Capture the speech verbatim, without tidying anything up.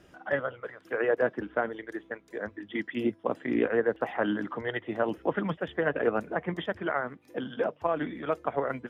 أيضا المريض في عيادات الفاميلي ميديسن عند الجي بي وفي عيادات صحة الكوميونيتي هيلث وفي المستشفيات أيضا. لكن بشكل عام الأطفال يلقحوا عند